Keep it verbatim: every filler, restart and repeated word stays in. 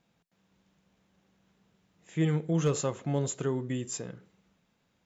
фильм ужасов монстры убийцы